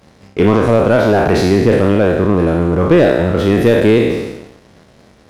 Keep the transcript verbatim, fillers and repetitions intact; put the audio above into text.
hemos dejado atrás la presidencia española de turno de la Unión Europea, una presidencia que